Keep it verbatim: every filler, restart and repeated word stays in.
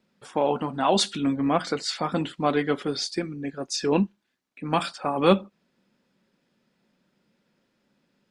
Davor auch noch eine Ausbildung gemacht als Fachinformatiker für Systemintegration gemacht habe.